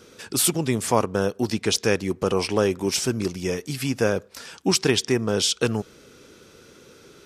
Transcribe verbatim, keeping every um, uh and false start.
Segundo informa o Dicastério para os Leigos, Família e Vida, os três temas anunciados